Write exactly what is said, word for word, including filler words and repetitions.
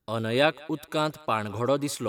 अनयाक उदकांत पाणघोडो दिसलो.